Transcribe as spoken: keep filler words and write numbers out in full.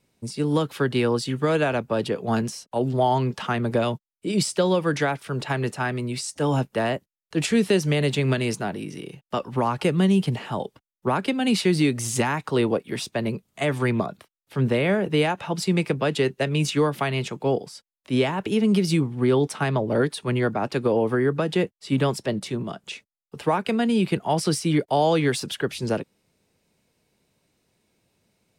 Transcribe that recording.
You look for deals. You wrote out a budget once a long time ago. You still overdraft from time to time and you still have debt. The truth is managing money is not easy, but Rocket Money can help. Rocket Money shows you exactly what you're spending every month. From there, the app helps you make a budget that meets your financial goals. The app even gives you real-time alerts when you're about to go over your budget so you don't spend too much. With Rocket Money, you can also see all your subscriptions at a